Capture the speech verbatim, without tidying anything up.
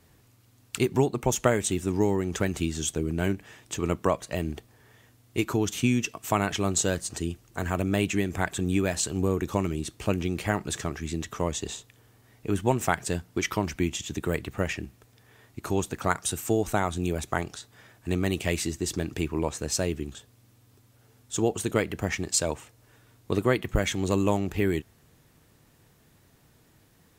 It brought the prosperity of the Roaring Twenties, as they were known, to an abrupt end. It caused huge financial uncertainty and had a major impact on U S and world economies, plunging countless countries into crisis. It was one factor which contributed to the Great Depression. It caused the collapse of four thousand U S banks, and in many cases this meant people lost their savings. So what was the Great Depression itself? Well, the Great Depression was a long period